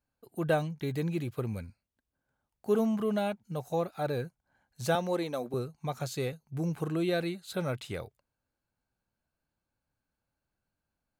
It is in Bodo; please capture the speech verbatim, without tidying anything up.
उदां दैदेनगिरिफोरमोन। कुरुम्ब्रुनाद नखर आरो जाम'रिनावबो माखासे बुंफुरलुयारि सोनारथियाव।